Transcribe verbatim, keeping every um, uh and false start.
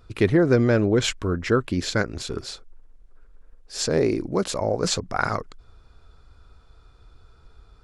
He could hear the men whisper jerky sentences. "Say, what's all this about?"